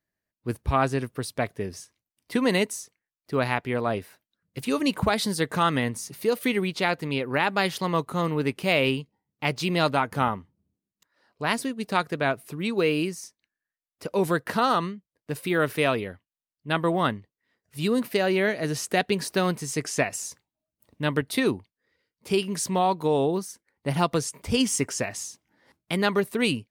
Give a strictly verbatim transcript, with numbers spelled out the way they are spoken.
with positive perspectives. Two minutes to a happier life. If you have any questions or comments, feel free to reach out to me at Rabbi Shlomo Kohn with a K at gmail dot com. Last week we talked about three ways to overcome the fear of failure. Number one, viewing failure as a stepping stone to success. Number two, taking small goals that help us taste success. And number three,